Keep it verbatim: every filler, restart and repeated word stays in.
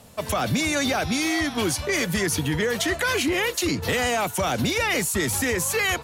Família e amigos, e vir se divertir com a gente. É a Família E C C sempre